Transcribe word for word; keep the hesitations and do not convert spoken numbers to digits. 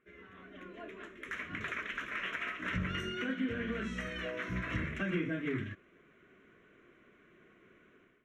Thank you, English. Thank you, thank you.